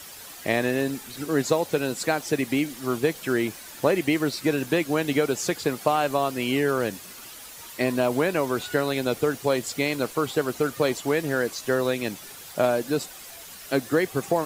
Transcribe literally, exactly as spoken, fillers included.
And it resulted in a Scott City Beaver victory. Lady Beavers get a big win to go to six and five on the year and and uh, win over Sterling in the third place game, their first ever third place win here at Sterling, and uh, just a great performance.